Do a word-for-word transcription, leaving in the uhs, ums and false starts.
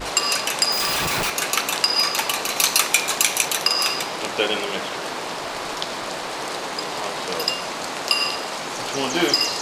Put that in the mixer. So, what you want to do